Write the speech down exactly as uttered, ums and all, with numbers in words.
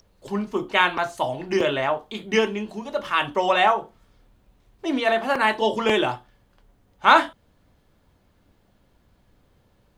คุณฝึกงานมาสองเดือนแล้วอีกเดือนนึงคุณก็จะผ่านโปรแล้วไม่มีอะไรพัฒนาตัวคุณเลยเหรอฮะ